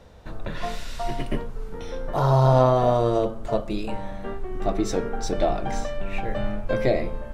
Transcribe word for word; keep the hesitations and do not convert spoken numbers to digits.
Uh, puppy. Puppy, so, so dogs. Sure. Okay.